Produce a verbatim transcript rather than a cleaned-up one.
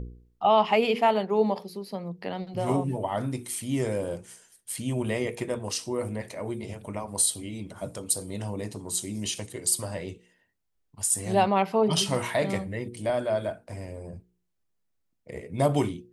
اه حقيقي فعلا، روما خصوصا والكلام ده اه. روما، وعندك في في ولايه كده مشهوره هناك قوي، ان هي كلها مصريين، حتى مسمينها ولايه المصريين، مش فاكر اسمها ايه، بس لا هي معرفهاش اشهر دي حاجه اه. هناك. لا لا لا، آه آه نابولي.